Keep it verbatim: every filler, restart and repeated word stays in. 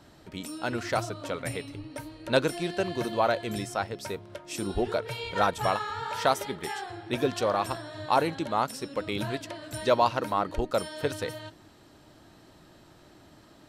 भी अनुशासित चल रहे थे। नगर कीर्तन गुरुद्वारा इमली साहिब से शुरू होकर राजवाड़ा, शास्त्री ब्रिज, रिगल चौराहा, आर एन टी मार्ग से पटेल ब्रिज, जवाहर मार्ग होकर फिर से